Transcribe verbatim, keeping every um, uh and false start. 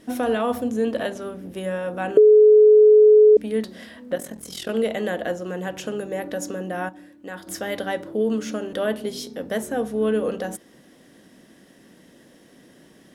verlaufen sind. Also wir waren gespielt. Das hat sich schon geändert. Also man hat schon gemerkt, dass man da nach zwei, drei Proben schon deutlich besser wurde und dass